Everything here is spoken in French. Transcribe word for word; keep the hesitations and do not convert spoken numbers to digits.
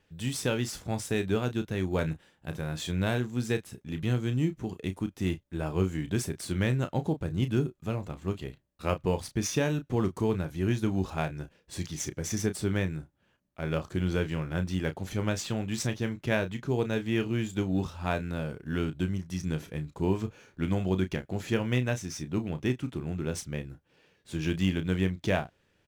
du service français de Radio Taïwan International. Vous êtes les bienvenus pour écouter la revue de cette semaine en compagnie de Valentin Floquet. Rapport spécial pour le coronavirus de Wuhan. Ce qui s'est passé cette semaine. Alors que nous avions lundi la confirmation du cinquième cas du coronavirus de Wuhan, le deux mille dix-neuf nCoV, le nombre de cas confirmés n'a cessé d'augmenter tout au long de la semaine. Ce jeudi, le neuvième cas